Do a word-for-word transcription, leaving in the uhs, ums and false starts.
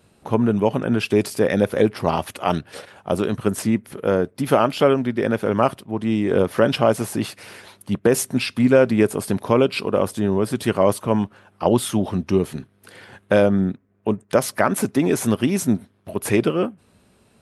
kommenden Wochenende steht der N F L-Draft an. Also im Prinzip äh, die Veranstaltung, die die N F L macht, wo die äh, Franchises sich die besten Spieler, die jetzt aus dem College oder aus der University rauskommen, aussuchen dürfen. Ähm, und das ganze Ding ist ein Riesenprozedere.